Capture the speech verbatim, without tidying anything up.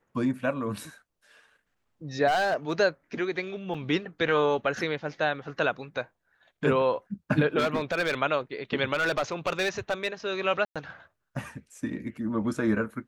Puedo inflarlo. Ya, puta, creo que tengo un bombín, pero parece que me falta, me falta la punta. Pero le, le voy a preguntar a mi hermano, que, que a mi hermano le pasó un par de veces también eso de que lo aplastan. Sí, es que me puse a llorar